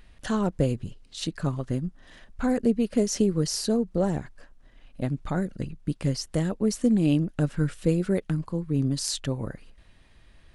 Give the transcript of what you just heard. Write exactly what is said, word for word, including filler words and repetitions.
"Tar Baby," she called him, partly because he was so black, and partly because that was the name of her favorite Uncle Remus story.